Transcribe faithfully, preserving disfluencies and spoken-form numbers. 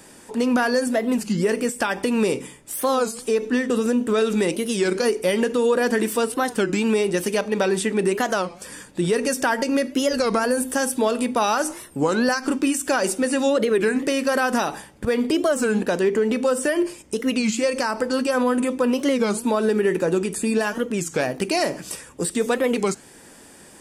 Opening balance that means कि year के starting में फर्स्ट अप्रैल दो हज़ार बारह में, क्योंकि ईयर का एंड तो हो रहा है थर्टी फर्स्ट मार्च थर्टीन में, जैसे कि आपने बैलेंस शीट में देखा था। तो ईयर के स्टार्टिंग में पीएल का बैलेंस था स्मॉल के पास वन लाख रुपीज का, इसमें से वो डिविडेंड पे करा था ट्वेंटी परसेंट का, तो ये twenty percent equity share capital के अमाउंट के ऊपर निकलेगा स्मॉल लिमिटेड का, जो कि थ्री लाख रुपीज का है, ठीक है, उसके ऊपर ट्वेंटी परसेंट